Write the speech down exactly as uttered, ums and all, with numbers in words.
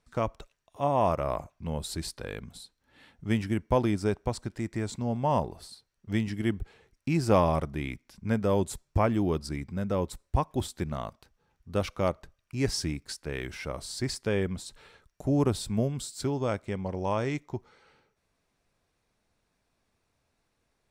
kāpt ārā no sistēmas. Viņš grib palīdzēt paskatīties no malas. Viņš grib izārdīt, nedaudz paļodzīt, nedaudz pakustināt, dažkārt iesīkstējušās sistēmas, kuras mums cilvēkiem ar laiku